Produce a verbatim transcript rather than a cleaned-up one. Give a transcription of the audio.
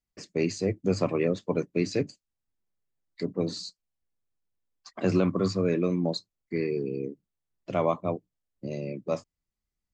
SpaceX, desarrollados por SpaceX, que pues es la empresa de Elon Musk que trabaja eh,